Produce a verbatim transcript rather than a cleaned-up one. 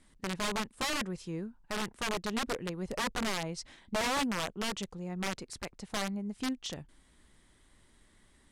that if I went forward with you, I went forward deliberately with open eyes, knowing what, logically, I might expect to find in the future.